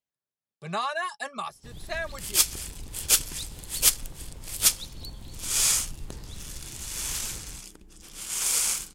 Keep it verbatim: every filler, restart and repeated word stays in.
Banana and mustard sandwiches.